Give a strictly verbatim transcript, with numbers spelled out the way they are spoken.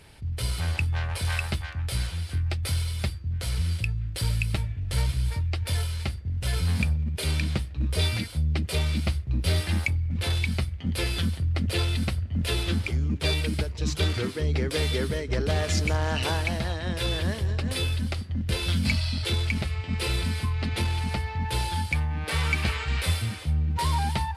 You got the Duchess to the reggae, reggae, reggae last night.